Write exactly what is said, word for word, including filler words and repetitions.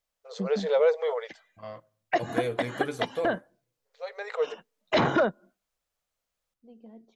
sobre eso y la verdad es muy bonito. Ah, ok, ok, tú eres doctor. Soy médico. De gacho.